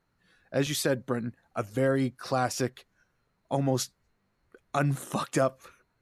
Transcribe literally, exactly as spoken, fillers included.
as you said, Brenton, a very classic, almost unfucked up